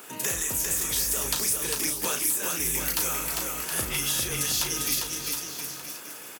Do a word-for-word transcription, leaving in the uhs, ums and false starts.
Да лица лишь стал быстро ты пацан или кто? Еще еще